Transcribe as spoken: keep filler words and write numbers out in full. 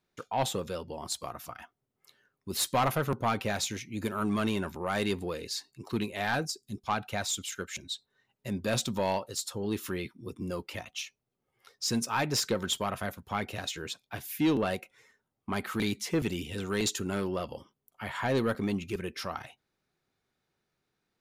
are also available on Spotify. With Spotify for Podcasters, you can earn money in a variety of ways, including ads and podcast subscriptions. And best of all, it's totally free with no catch. Since I discovered Spotify for Podcasters, I feel like my creativity has raised to another level. I highly recommend you give it a try.